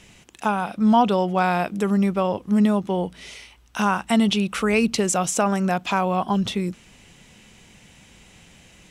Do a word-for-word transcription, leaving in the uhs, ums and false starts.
uh, model where the renewable renewable uh, energy creators are selling their power onto